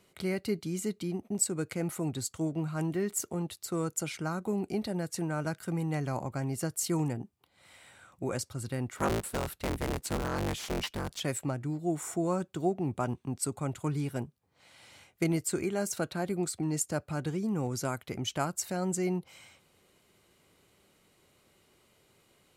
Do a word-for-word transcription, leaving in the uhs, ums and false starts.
klärte, diese dienten zur Bekämpfung des Drogenhandels und zur Zerschlagung internationaler krimineller Organisationen. U S-Präsident Trump wirft dem venezolanischen Staatschef Maduro vor, Drogenbanden zu kontrollieren. Venezuelas Verteidigungsminister Padrino sagte im Staatsfernsehen,